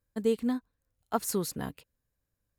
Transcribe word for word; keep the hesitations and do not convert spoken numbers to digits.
دیکھنا افسوس ناک ہے ۔